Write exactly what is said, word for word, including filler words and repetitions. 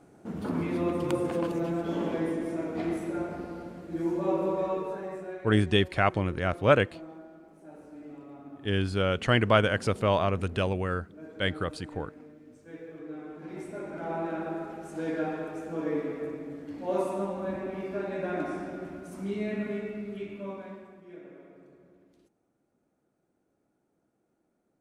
According to Dave Kaplan at The Athletic, is uh, trying to buy the X F L out of the Delaware bankruptcy court.